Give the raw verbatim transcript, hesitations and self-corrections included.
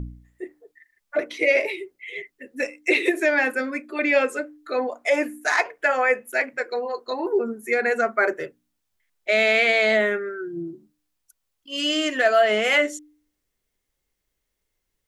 Porque se, se me hace muy curioso cómo, exacto, exacto, cómo, cómo funciona esa parte. Em, y luego de eso,